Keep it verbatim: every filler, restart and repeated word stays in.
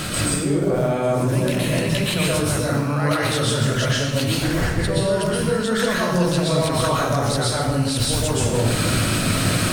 Um, so there's, there's a couple of things I want to talk about that's happening in the sports world.